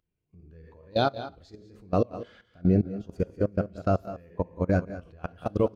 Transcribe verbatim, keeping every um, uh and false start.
de Corea, el presidente fundador también de la Asociación de Amistad con Corea, Alejandro